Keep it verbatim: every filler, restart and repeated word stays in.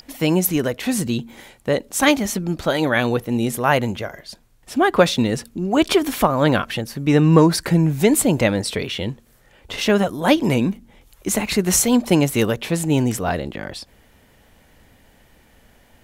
thing is the electricity that scientists have been playing around with in these Leyden jars. So my question is, which of the following options would be the most convincing demonstration to show that lightning is actually the same thing as the electricity in these Leyden jars?